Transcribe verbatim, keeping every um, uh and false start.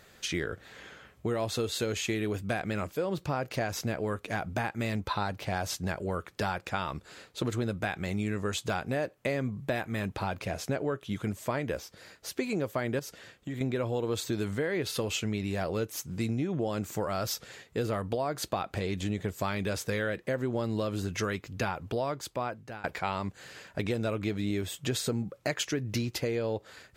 this year. We're also associated with Batman on Films Podcast Network at batman podcast network dot com. So between the batman universe dot net and Batman Podcast Network, you can find us. Speaking of find us, you can get a hold of us through the various social media outlets. The new one for us is our Blogspot page, and you can find us there at everyone loves the drake dot blogspot dot com. Again, that'll give you just some extra detail